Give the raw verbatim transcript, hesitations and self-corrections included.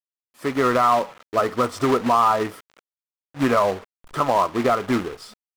figure it out, like, let's do it live, you know, come on, we got to do this.